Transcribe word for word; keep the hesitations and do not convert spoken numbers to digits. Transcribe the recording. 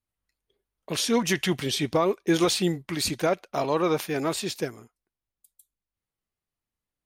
El seu objectiu principal és la simplicitat a l'hora de fer anar el sistema.